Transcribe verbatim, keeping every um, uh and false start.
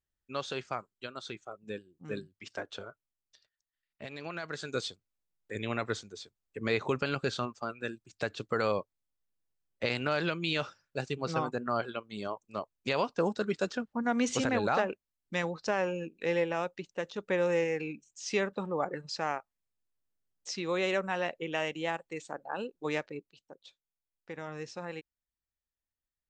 No soy fan, yo no soy fan del, Mm. del pistacho, ¿eh? En ninguna presentación, en ninguna presentación. Que me disculpen los que son fan del pistacho, pero eh, no es lo mío, No. lastimosamente no es lo mío, no. ¿Y a vos te gusta el pistacho? Bueno, a mí O sí sea, me el gusta helado. el, me gusta el, el helado de pistacho, pero de ciertos lugares. O sea, si voy a ir a una hela- heladería artesanal, voy a pedir pistacho. Pero de esos